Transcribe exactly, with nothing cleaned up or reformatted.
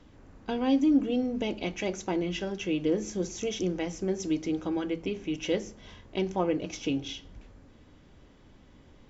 a rising greenback attracts financial traders who switch investments between commodity futures and foreign exchange